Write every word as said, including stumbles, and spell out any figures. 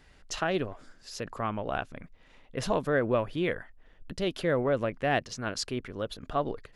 "Title," said Cromwell, laughing, "is all very well here, but to take care a word like that does not escape your lips in public."